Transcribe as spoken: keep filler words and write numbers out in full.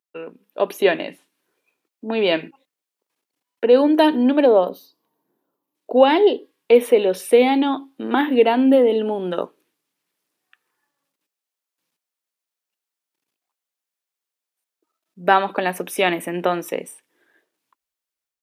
opciones. Muy bien. Pregunta número dos. ¿Cuál es el océano más grande del mundo? Vamos con las opciones entonces.